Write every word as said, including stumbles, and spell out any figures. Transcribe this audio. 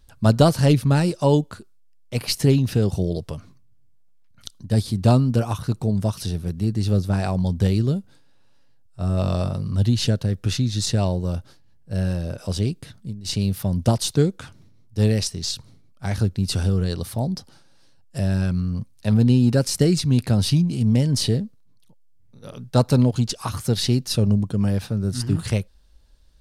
Maar dat heeft mij ook extreem veel geholpen. Dat je dan erachter komt, wacht eens even, dit is wat wij allemaal delen. Uh, Richard heeft precies hetzelfde uh, als ik. In de zin van dat stuk. De rest is eigenlijk niet zo heel relevant. Um, en wanneer je dat steeds meer kan zien in mensen, dat er nog iets achter zit, zo noem ik hem even, dat is mm-hmm. natuurlijk gek.